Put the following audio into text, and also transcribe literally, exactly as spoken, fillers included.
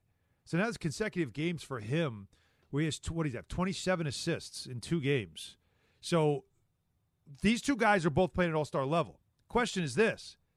So now it's consecutive games for him where he has, what does he have, twenty-seven assists in two games. So these two guys are both playing at all-star level. Question is this.